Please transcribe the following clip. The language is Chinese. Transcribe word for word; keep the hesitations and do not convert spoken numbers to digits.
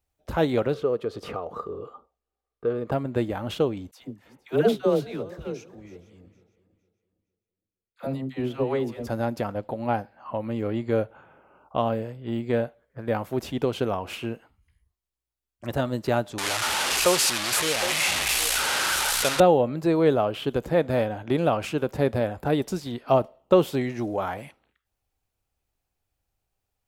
它有的时候就是巧合，对不对？他们的阳寿已尽，有的时候是有特殊原因。啊，你比如说我以前常常讲的公案，我们有一个啊、呃，一个两夫妻都是老师，那他们家族啦都死于肺癌。等到我们这位老师的太太了，林老师的太太了，她也自己哦都死于乳癌。